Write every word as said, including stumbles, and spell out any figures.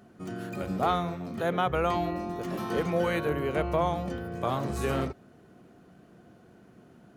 me demandait ma blonde, et moi de lui répondre, pense-y un